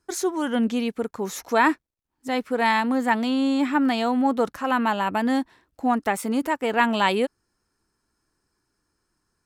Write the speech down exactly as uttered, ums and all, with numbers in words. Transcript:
सोर सुबुरुनगिरिफोरखौ सुखुआ, जायफोरा मोजाङै हामनायाव मदद खालामालाबानो घन्टासेनि थाखाय रां लायो?